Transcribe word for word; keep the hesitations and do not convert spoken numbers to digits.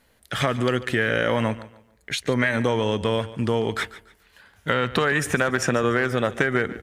hard work je ono što mene dovelo do, do ovoga. E, to je istina, ja bi se nadovezao na tebe.